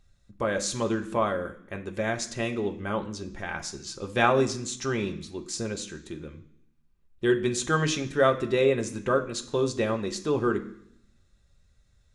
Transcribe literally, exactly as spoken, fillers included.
by a smothered fire, and the vast tangle of mountains and passes, of valleys and streams, looked sinister to them. There had been skirmishing throughout the day, and as the darkness closed down, they still heard a